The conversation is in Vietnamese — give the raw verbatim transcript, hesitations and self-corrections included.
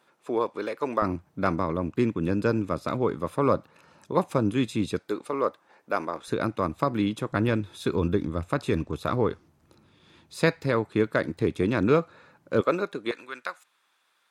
phù hợp với lẽ công bằng, đảm bảo lòng tin của nhân dân và xã hội vào pháp luật, góp phần duy trì trật tự pháp luật, đảm bảo sự an toàn pháp lý cho cá nhân, sự ổn định và phát triển của xã hội. Xét theo khía cạnh thể chế nhà nước, ở các nước thực hiện nguyên tắc